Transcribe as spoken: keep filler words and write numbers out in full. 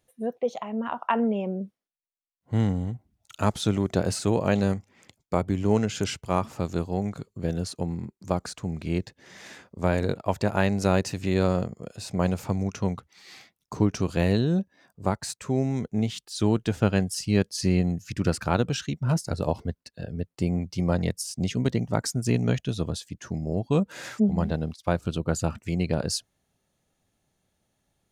wirklich einmal auch annehmen. Mhm. Absolut, da ist so eine babylonische Sprachverwirrung, wenn es um Wachstum geht, weil auf der einen Seite wir ist meine Vermutung, kulturell Wachstum nicht so differenziert sehen, wie du das gerade beschrieben hast, also auch mit äh, mit Dingen, die man jetzt nicht unbedingt wachsen sehen möchte, sowas wie Tumore, wo man Mhm. dann im Zweifel sogar sagt, weniger ist